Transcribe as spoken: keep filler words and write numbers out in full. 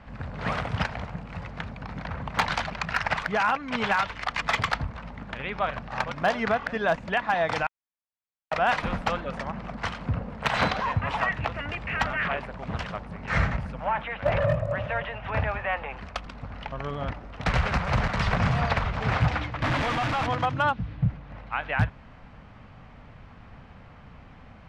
يا عمي العب ريفر عمال يبدل الاسلحه يا جدعان بقى. دوس دول لو سمحت. مش عايز اكون مانيفاكتشرنج. Watch your six. Resurgence window is ending. فوق المبنى فوق المبنى. عادي عادي.